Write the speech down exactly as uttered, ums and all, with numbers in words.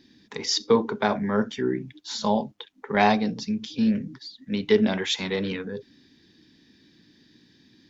They spoke about Mercury, salt, dragons, and kings, and he didn't understand any of it.